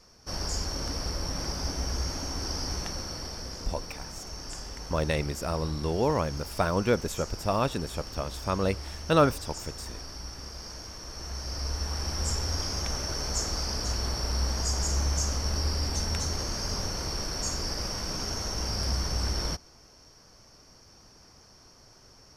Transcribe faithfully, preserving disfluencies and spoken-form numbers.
podcast. My name is Alan Law. I'm the founder of This Reportage and This Reportage family, and I'm a photographer too.